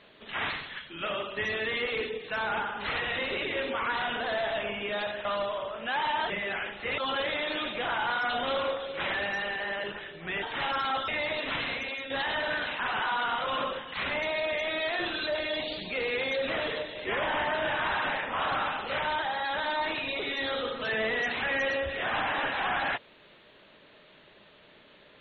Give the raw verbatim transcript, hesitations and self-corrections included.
لو تريد تعلم علي هنا يعتبر القلب مال مخاطرني للحرب كل شقيل يا العمر غير صيحة